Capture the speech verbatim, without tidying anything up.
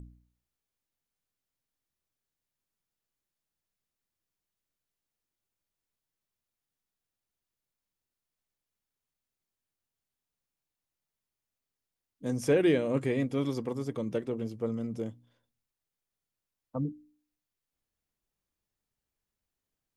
¿En serio? Ok, entonces los soportes de contacto principalmente. A mí-